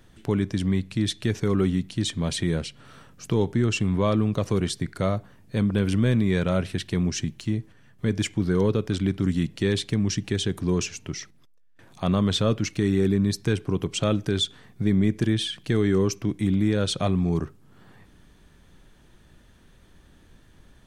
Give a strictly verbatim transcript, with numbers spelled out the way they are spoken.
πολιτισμικής και θεολογικής σημασίας, στο οποίο συμβάλλουν καθοριστικά εμπνευσμένοι ιεράρχες και μουσικοί με τις σπουδαιότατες λειτουργικές και μουσικές εκδόσεις τους. Ανάμεσά τους και οι ελληνιστές πρωτοψάλτες Δημήτρης και ο ιός του Ηλίας Αλμούρ.